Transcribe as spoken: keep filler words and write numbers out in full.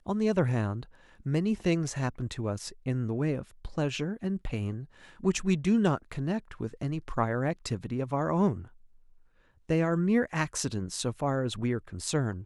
On the other hand, many things happen to us in the way of pleasure and pain which we do not connect with any prior activity of our own. They are mere accidents so far as we are concerned,